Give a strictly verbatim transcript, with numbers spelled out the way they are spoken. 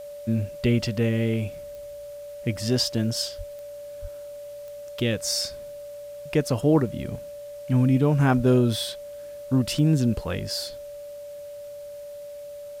day-to-day existence gets gets a hold of you. And when you don't have those routines in place,